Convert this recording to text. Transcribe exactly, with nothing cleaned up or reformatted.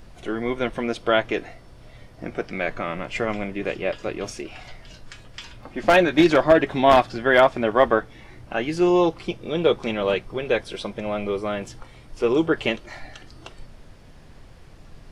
to remove them from this bracket and put them back on. Not sure how I'm going to do that yet, but you'll see. If you find that these are hard to come off, because very often they're rubber, uh, use a little window cleaner like Windex or something along those lines. It's a lubricant.